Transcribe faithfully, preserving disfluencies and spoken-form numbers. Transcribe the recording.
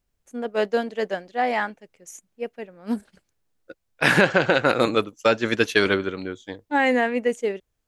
Aslında böyle döndüre döndüre ayağını takıyorsun. Yaparım onu. Anladım. Sadece vida çevirebilirim diyorsun ya. Aynen, bir de çevir.